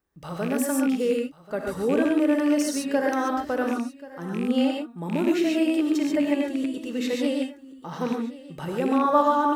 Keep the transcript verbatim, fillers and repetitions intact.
भवनसङ्घे कठोरं निर्णयस्वीकरणात् परम् अन्ये मम विषये किं चिन्तयन्ति इति विषये अहं भयमावहामि।